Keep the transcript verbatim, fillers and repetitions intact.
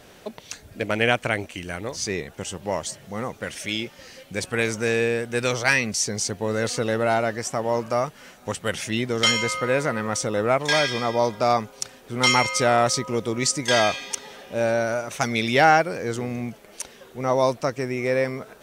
de manera tranquil·la, no? Sí, per supost. Bueno, per fi, després de, de dos anys sense poder celebrar aquesta volta, doncs per fi, dos anys després, anem a celebrar-la. És una volta, és una marxa cicloturística eh, familiar, és un, una volta que diguem